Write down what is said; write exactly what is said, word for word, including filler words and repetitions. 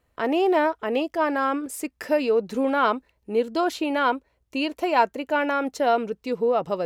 अनेन अनेकानां सिक्ख् योद्धॄणां, निर्दोषिणां तीर्थयात्रिकाणां च मृत्युः अभवत्।